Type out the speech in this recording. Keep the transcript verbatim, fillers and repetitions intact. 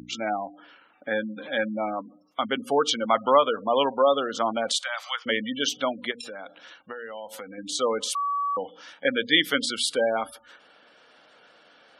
now. And, and, um, I've been fortunate. My brother, my little brother is on that staff with me, and you just don't get that very often. And so it's, and the defensive staff,